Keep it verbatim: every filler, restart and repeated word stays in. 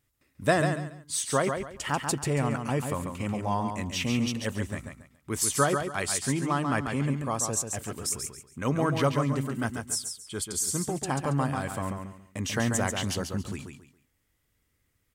Then, Stripe Tap to Pay on iPhone came along and changed everything. With Stripe, I streamlined my payment process effortlessly. No more juggling different methods. Just a simple tap on my iPhone, and transactions are complete.